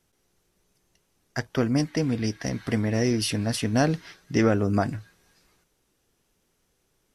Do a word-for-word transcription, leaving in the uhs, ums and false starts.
Actualmente milita en Primera División Nacional de balonmano.